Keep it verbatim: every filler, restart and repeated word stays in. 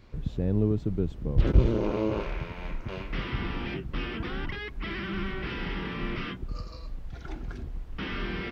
San Luis Obispo.